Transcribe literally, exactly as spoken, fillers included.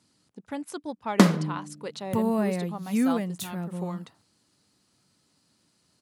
The principal part of the task which I had Boy, imposed upon myself is now trouble. performed.